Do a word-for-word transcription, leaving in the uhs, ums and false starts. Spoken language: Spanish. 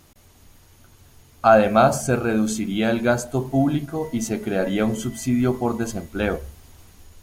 Además se reduciría el gasto público y se crearía un subsidio por desempleo.